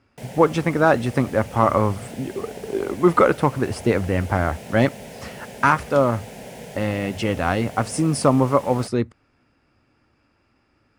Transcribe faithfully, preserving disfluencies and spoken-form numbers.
What do you think of that? Do you think they're part of... We've got to talk about the state of the Empire, right? After uh, Jedi, I've seen some of it, obviously.